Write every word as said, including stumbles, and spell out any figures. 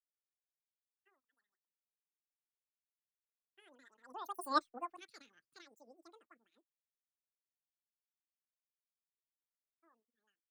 我就说其实我都不太怕它了，怕它以至于一天根本逛不完。